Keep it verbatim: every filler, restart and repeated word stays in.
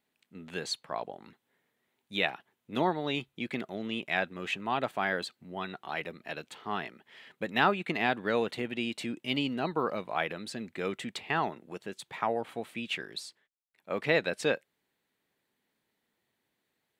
this problem. Yeah, normally you can only add motion modifiers one item at a time, but now you can add relativity to any number of items and go to town with its powerful features. Okay, that's it.